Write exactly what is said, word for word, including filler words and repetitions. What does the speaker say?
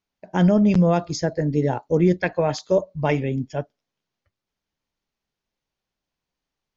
Anonimoak izaten dira, horietako asko bai behintzat.